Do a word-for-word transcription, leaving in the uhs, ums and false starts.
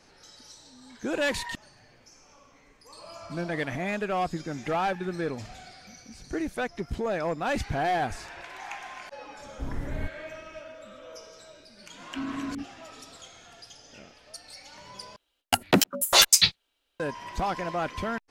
Good execution. And then they're going to hand it off. He's going to drive to the middle. It's a pretty effective play. Oh, nice pass. Talking about turn.